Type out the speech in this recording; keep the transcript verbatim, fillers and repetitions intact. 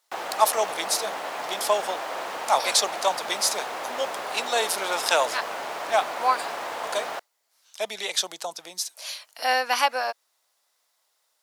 Afgelopen winsten, windvogel. Nou, exorbitante winsten. Kom op, inleveren dat geld. Ja, ja. Morgen. Oké. Okay. Hebben jullie exorbitante winsten? Uh, we hebben